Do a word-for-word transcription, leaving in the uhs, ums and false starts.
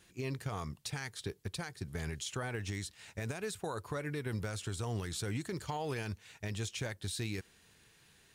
income tax tax advantage strategies, and that is for accredited investors only. So you can call in and just check to see if